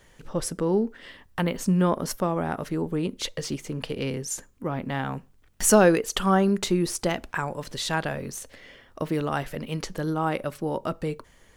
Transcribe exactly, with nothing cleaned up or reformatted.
possible, and it's not as far out of your reach as you think it is right now. So it's time to step out of the shadows of your life and into the light of what a big